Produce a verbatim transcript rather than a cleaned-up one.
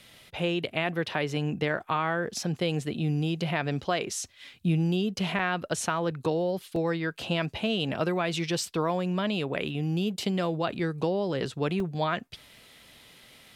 paid advertising, there are some things that you need to have in place. You need to have a solid goal for your campaign. Otherwise, you're just throwing money away. You need to know what your goal is. What do you want